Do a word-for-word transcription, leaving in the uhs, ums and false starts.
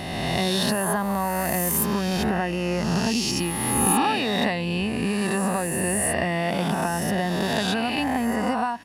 że za mną wspólnie śpiewali liści z mojej uczelni, Uniwersytetu Wojsys, ekipa studentów. Także no piękna inicjatywa.